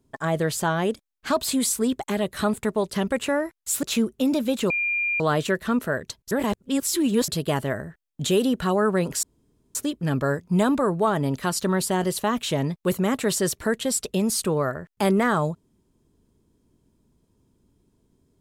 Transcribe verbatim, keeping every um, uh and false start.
either side helps you sleep at a comfortable temperature, so that you individualize your comfort. It's used together. J D Power ranks Sleep Number number one in customer satisfaction with mattresses purchased in-store. And now,